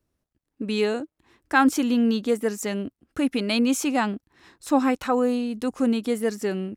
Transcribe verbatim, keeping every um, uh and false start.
बियो काउनसिलिंनि गेजेरजों फैफिन्नायनि सिगां सहायथावै दुखुनि गेजेरजों